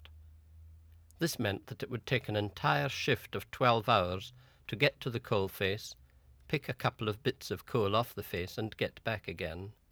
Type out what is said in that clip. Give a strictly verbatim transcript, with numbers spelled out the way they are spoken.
This meant that it would take an entire shift of twelve hours to get to the coal face, pick a couple of bits of coal off the face and get back again.